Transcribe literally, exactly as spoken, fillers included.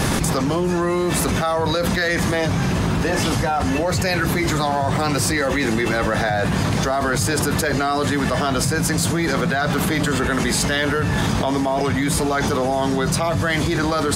It's the moon roofs, the power lift gates, man. This has got more standard features on our Honda C R V than we've ever had. Driver assistive technology with the Honda Sensing suite of adaptive features are going to be standard on the model you selected, along with top grain heated leather